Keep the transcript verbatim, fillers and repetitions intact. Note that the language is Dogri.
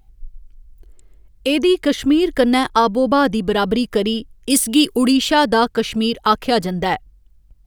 एह्‌दी कश्मीर कन्नै आबोब्हा दी बराबरी करी इसगी ओडिशा दा कश्मीर आखेआ जंदा ऐ।